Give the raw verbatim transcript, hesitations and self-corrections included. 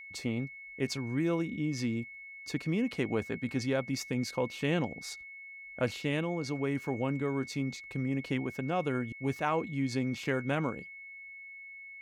routine, it's really easy to communicate with it because you have these things called channels. A channel is a way for one Go routine to communicate with another without using shared memory.